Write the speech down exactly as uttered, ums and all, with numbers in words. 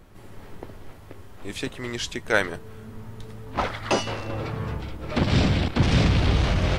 И всякими ништяками.